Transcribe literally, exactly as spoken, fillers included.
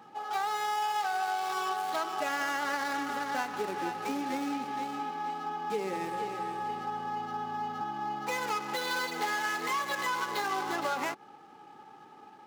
Sometimes I get a good feeling, yeah. Get a feeling that I never, never, never, never had.